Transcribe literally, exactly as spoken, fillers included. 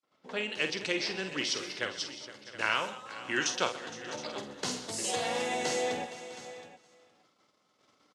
Plain Education and Research Council. Now, here's Tucker.